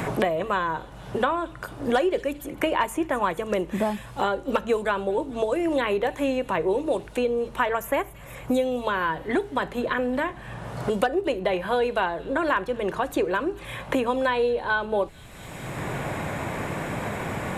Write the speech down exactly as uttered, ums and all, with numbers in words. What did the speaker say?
để mà nó lấy được cái cái axit ra ngoài cho mình. Vâng. À, mặc dù là mỗi mỗi ngày đó Thi phải uống một viên Prilosec, nhưng mà lúc mà Thi ăn đó vẫn bị đầy hơi và nó làm cho mình khó chịu lắm. Thì hôm nay à, một